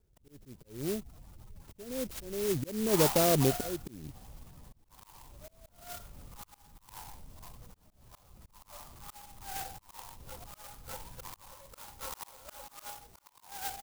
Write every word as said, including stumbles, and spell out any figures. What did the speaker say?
તેથી કહ્યું, ક્ષણે ક્ષણે યજ્ઞવતા મોકલતી.